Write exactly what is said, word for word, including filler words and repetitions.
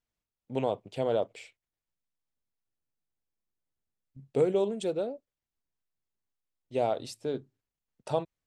Bunu atmış. Kemal atmış. Böyle olunca da ya işte tam